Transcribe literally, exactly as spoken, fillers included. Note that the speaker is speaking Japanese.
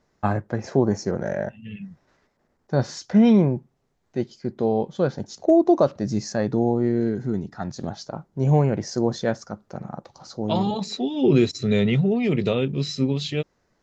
あ、やっぱりそうですよね。うん。ただ、スペインって聞くと、そうですね、気候とかって実際どういうふうに感じました？日本より過ごしやすかったなとか、そういうの。ああ、そうですね。日本よりだいぶ過ごしやすい。